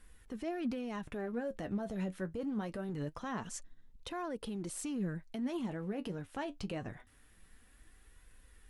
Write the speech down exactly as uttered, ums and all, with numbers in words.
The very day after I wrote that Mother had forbidden my going to the class, Charlie came to see her, and they had a regular fight together.